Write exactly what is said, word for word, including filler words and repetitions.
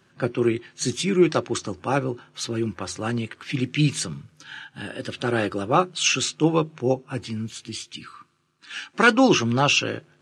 который цитирует апостол Павел в своем послании к филиппийцам. Это вторая глава с шестого по одиннадцатый стих. Продолжим наше